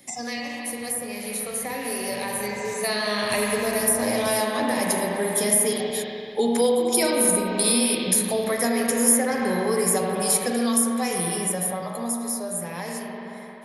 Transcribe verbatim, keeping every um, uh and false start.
Isso, né? Tipo assim, a gente fosse amiga. Às vezes a, a ignorância ela é uma dádiva, porque assim, o pouco que eu vi do comportamento dos senadores, a política do nosso país, a forma como as pessoas agem.